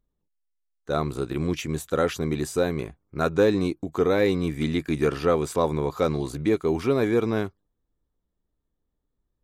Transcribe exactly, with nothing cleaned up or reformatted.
Там, за дремучими страшными лесами, на дальней Украине великой державы славного хана Узбека, уже, наверное,